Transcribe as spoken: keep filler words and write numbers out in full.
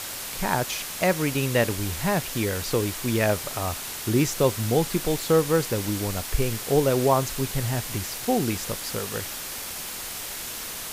catch everything that we have here. So if we have a list of multiple servers that we want to ping all at once, we can have this full list of servers.